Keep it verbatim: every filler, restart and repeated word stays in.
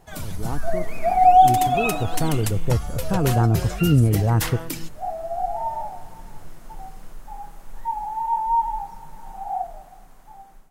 Látszott, és volt a szálloda tett, a szállodának a fényei látszott.